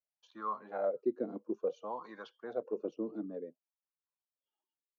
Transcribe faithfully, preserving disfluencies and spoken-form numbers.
Promoció jeràrquica a professor i després a professor emèrit.